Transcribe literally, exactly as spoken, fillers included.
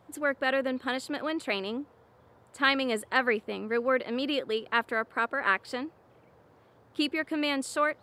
It's work better than punishment when training. Timing is everything. Reward immediately after a proper action. Keep your commands short